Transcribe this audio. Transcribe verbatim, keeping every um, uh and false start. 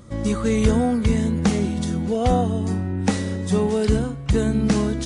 你会永远陪着我，做我的根，我